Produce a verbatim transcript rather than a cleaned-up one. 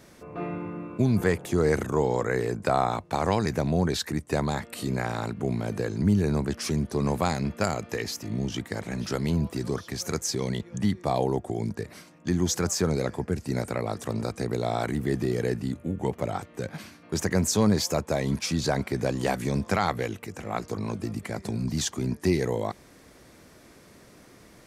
Un vecchio errore, da Parole d'amore scritte a macchina, album del millenovecentonovanta, testi, musica, arrangiamenti ed orchestrazioni di Paolo Conte. L'illustrazione della copertina, tra l'altro, andatevela a rivedere, di Ugo Pratt. Questa canzone è stata incisa anche dagli Avion Travel, che tra l'altro hanno dedicato un disco intero a